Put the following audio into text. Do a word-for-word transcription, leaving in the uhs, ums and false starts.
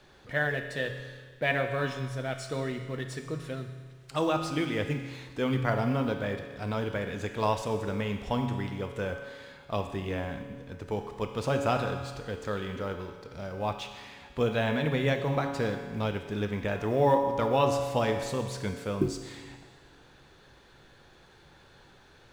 Comparing it to better versions of that story, but it's a good film. Oh, absolutely. I think the only part I'm not about annoyed about it is it gloss over the main point really of the of the uh, the book. But besides that, it's a thoroughly enjoyable uh, watch. But um, anyway, yeah, going back to Night of the Living Dead, there were there was five subsequent films.